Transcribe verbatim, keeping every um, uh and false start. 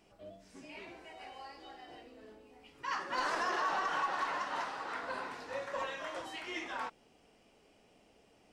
Siempre te voy con la terminología. ¡Le ponemos musiquita!